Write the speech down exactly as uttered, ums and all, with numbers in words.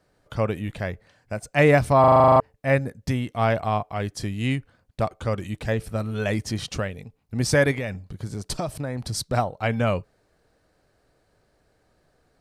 co dot U K. That's A F R N D I R I T U dot co dot U K for the latest training. Let me say it again because it's a tough name to spell, I know.